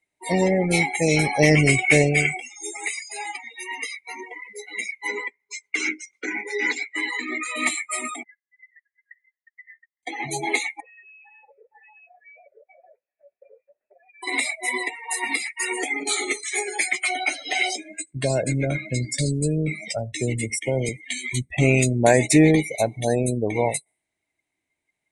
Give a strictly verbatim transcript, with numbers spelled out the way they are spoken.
anything, anything. Got nothing to lose, I've been exposed. I'm paying my dues, I'm playing the role.